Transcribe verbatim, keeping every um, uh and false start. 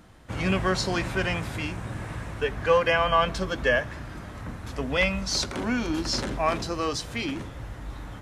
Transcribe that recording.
universally fitting feet that go down onto the deck. The wing screws onto those feet,